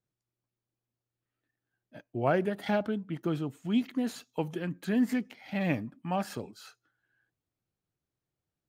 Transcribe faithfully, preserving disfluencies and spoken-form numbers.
Why that happened? Because of weakness of the intrinsic hand muscles.